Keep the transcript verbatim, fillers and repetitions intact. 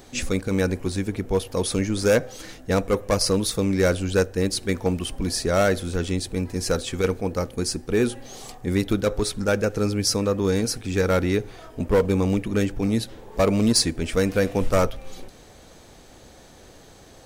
A gente foi encaminhado, inclusive, aqui para o Hospital São José, e há uma preocupação dos familiares dos detentos, bem como dos policiais, os agentes penitenciários que tiveram contato com esse preso, em virtude da possibilidade da transmissão da doença, que geraria um problema muito grande para o município. A gente vai entrar em contato